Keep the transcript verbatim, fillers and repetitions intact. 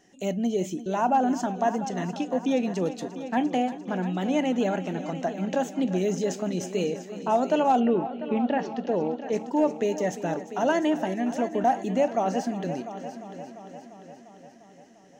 Earn చేసి లాభాలను సంపాదించడానికి ఉపయోగించవచ్చు. అంటే మనం మనీ అనేది ఎవరికైనా కొంత ఇంట్రెస్ట్ ని బేస్ చేసుకొని ఇస్తే అవతల వాళ్ళు ఇంట్రెస్ట్ తో ఎక్కువ పే చేస్తారు. అలానే ఫైనాన్స్ లో కూడా ఇదే ప్రాసెస్ ఉంటుంది.